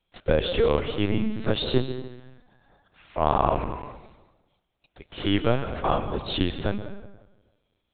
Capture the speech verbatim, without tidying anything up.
special healing session from the Kiva from the Chi Sun.